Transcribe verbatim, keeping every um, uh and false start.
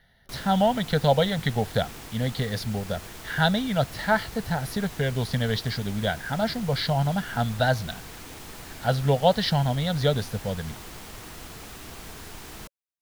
تمام کتابایی هم که گفتم، اینایی که اسم بردم، همه اینا تحت تأثیر فردوسی نوشته شده بودن. همشون با شاهنامه هموزنن. از لغات شاهنامه هم زیاد استفاده می‌کنن.